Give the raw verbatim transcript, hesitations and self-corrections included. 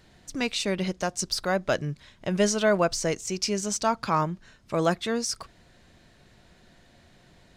Make sure to hit that subscribe button and visit our website c t is us dot com for lectures,